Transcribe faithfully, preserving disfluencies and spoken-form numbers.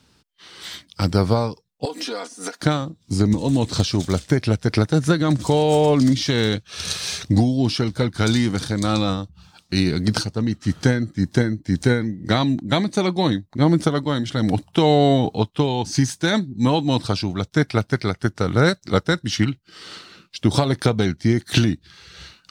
הדבר, עוד שההצדקה, זה מאוד מאוד חשוב, לתת, לתת, לתת, זה גם כל מי שגורו של כלכלי וכן הלאה, יגיד לך תמיד, תיתן, תיתן, תיתן, גם, גם אצל הגויים, גם אצל הגויים, יש להם אותו, אותו סיסטם, מאוד מאוד חשוב, לתת, לתת, לתת, לתת, לתת, בשביל שתוכל לקבל, תהיה כלי.